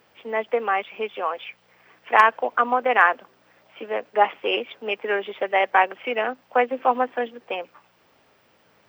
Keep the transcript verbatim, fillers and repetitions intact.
se nas demais regiões. Fraco a moderado. Silvia Garcês, meteorologista da EPAGRE-CIRAM, com as informações do tempo.